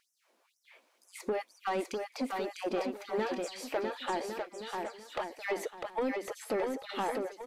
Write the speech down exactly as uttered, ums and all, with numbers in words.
Where I anticipated nuts from the house, there is one third heart,